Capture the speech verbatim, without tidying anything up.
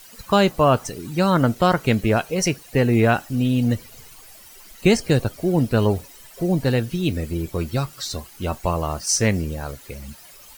kaipaat Jaanan tarkempia esittelyjä, niin keskeytä kuuntelu, kuuntele viime viikon jakso ja palaa sen jälkeen.